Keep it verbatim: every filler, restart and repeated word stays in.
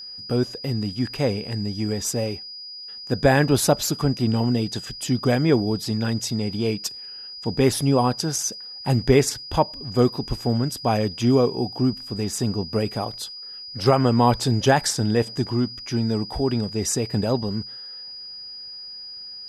both in the U K and the U S A. The band was subsequently nominated for two Grammy Awards in nineteen eighty-eight for Best New Artist and Best Pop Vocal Performance by a Duo or Group for their single Breakout. Drummer Martin Jackson left the group during the recording of their second album.